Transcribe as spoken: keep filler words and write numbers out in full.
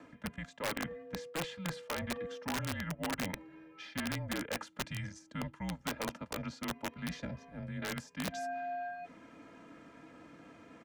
the beef started, the specialists find it extraordinarily rewarding, sharing their expertise to improve the health of underserved populations in the United States.